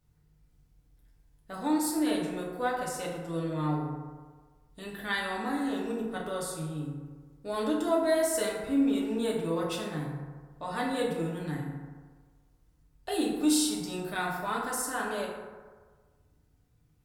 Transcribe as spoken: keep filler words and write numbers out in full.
Ɛhɔ nso na adwumakuo akɛse dodoɔ no awo. Nkran ɔman a emu nipa dɔɔso yi. Wɔn dodoɔ bɛyɛ sɛ mpem mmienu ne aduɔwɔtwe nan, ɔha ne aduonu nan. Eyi Kushi di nkranfo ankasa na